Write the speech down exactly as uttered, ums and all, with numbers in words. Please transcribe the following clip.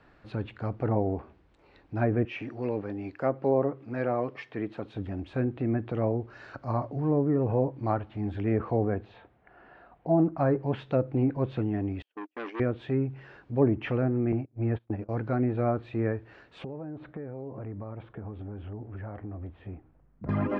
dvadsať kaprov. Najväčší ulovený kapor meral štyridsaťsedem centimetrov a ulovil ho Martin Zliechovec. On aj ostatní ocenení súťažiaci boli členmi miestnej organizácie Slovenského rybárskeho zväzu v Žarnovici.